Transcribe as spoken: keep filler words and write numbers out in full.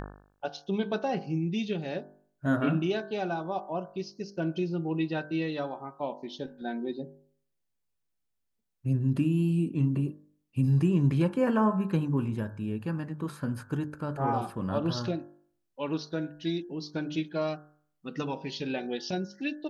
अच्छा तुम्हें पता है हिंदी जो है हाँ हाँ। इंडिया के अलावा और किस किस कंट्रीज में बोली जाती है या वहाँ का ऑफिशियल लैंग्वेज है? हिंदी इंडी हिंदी इंडिया के अलावा भी कहीं बोली जाती है क्या? मैंने तो संस्कृत का थोड़ा हाँ, सुना और था। उस कं, और उस कंट्री उस कंट्री का मतलब ऑफिशियल लैंग्वेज संस्कृत तो